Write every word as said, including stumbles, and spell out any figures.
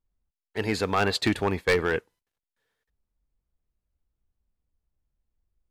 and he's a minus two twenty favorite.